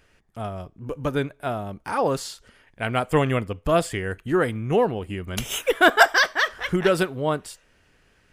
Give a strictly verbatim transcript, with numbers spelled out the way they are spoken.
Uh, but, but then um, Alice, and I'm not throwing you under the bus here, you're a normal human who doesn't want